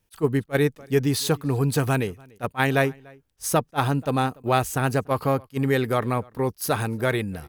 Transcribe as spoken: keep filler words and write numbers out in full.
यसको विपरीत, यदि सक्नुहुन्छ भने, तपाईँलाई सप्ताहन्तमा वा साँझपख किनमेल गर्न प्रोत्साहन गरिन्न।